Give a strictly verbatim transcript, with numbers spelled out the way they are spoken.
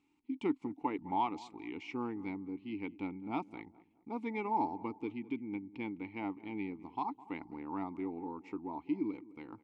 He took them quite modestly, assuring them that he had done nothing, nothing at all, but that he didn't intend to have any of the Hawk family around the Old Orchard while he lived there.